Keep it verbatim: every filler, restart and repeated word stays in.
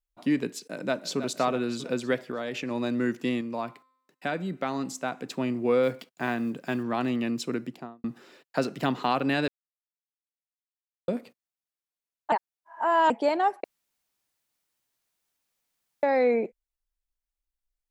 you that's uh, that sort of started as, as recreational and then moved in, like how have you balanced that between work and and running, and sort of become, has it become harder now that work? Uh, again, I've been so